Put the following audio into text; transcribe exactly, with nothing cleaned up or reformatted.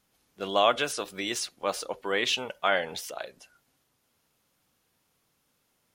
The largest of these was Operation Ironside.